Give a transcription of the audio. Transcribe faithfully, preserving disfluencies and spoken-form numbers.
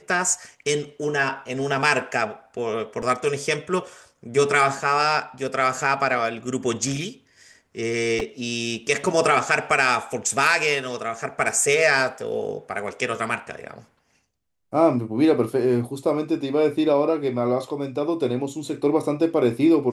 estás en una, en una marca. Por, por darte un ejemplo, yo trabajaba, yo trabajaba para el grupo Geely, eh, y que es como trabajar para Volkswagen o trabajar para SEAT o para cualquier otra marca, digamos. Ah, pues mira, perfe- eh, justamente te iba a decir ahora que me lo has comentado, tenemos un sector bastante parecido.